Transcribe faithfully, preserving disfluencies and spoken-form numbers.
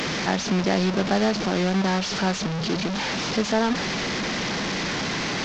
درس میدهی و بعد از پایان درس پس میگیری. پسرم